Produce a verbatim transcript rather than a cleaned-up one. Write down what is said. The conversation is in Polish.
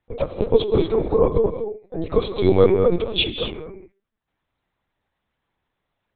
tak niepospolitą chorobą, ani kostiumem, ani dowcipem.